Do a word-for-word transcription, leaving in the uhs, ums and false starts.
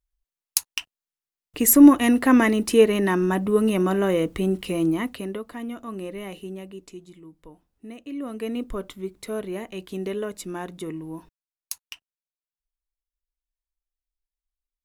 Kisumu en kama nitiere nam maduong'ie moloyo e piny Kenya kendo kanyo ong'ere ahinya gi tij lupo. Ne iluonge ni Port Victoria e kinde loch mar Joluo.